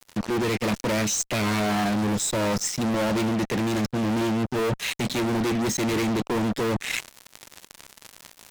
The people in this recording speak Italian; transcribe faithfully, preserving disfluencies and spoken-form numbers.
concludere che la foresta, non lo so, si muove in un determinato momento e che uno dei due se ne rende conto